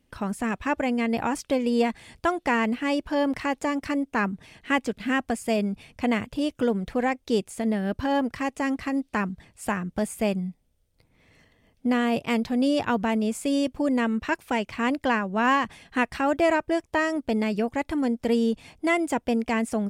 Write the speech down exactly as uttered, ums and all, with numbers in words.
ของสหภาพแรงงานในออสเตรเลียต้องการให้เพิ่มค่าจ้างขั้นต่ำ ห้าจุดห้าเปอร์เซ็นต์ ขณะที่กลุ่มธุรกิจเสนอเพิ่มค่าจ้างขั้นต่ำ สามเปอร์เซ็นต์นายแอนโทนี อัลบานิซีผู้นำพรรคฝ่ายค้านกล่าวว่าหากเขาได้รับเลือกตั้งเป็นนายกรัฐมนตรีนั่นจะเป็นการส่ง